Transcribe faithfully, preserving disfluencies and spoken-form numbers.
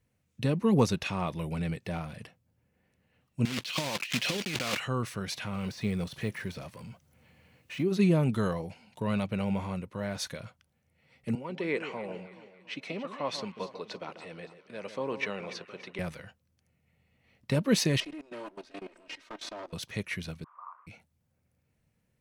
Deborah was a toddler when Emmett died. When we talked, she told me about her first time seeing those pictures of him. She was a young girl growing up in Omaha, Nebraska, and one day at home, she came across some booklets about Emmett that a photojournalist had put together. Deborah says she didn't know it was Emmett when she first saw those pictures of his body.